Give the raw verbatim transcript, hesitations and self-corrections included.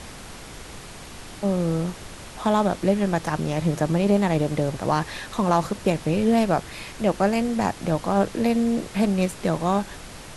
เออเพราะเราแบบเล่นเป็นประจำเนี้ยถึงจะไม่ได้เล่นอะไรเดิมๆแต่ว่าของเราคือเปลี่ยนไปเรื่อยๆแบบเดี๋ยวก็เล่นแบดเดี๋ยวก็เล่นเทนนิสเดี๋ยวก็